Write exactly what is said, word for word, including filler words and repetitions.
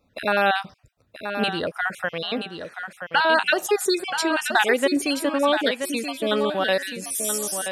uh, uh, mediocre for me. Mediocre for me. Uh, I would say season two was better than season one. Like season one was.